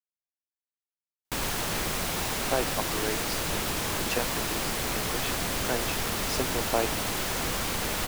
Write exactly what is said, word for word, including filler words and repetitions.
Type operates in Japanese, English, French, simplified.